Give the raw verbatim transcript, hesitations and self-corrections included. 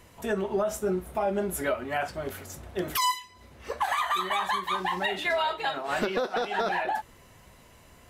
In less than five minutes ago, and you're asking me for information. You're asking for information. You're welcome. You know, I need, I need a minute.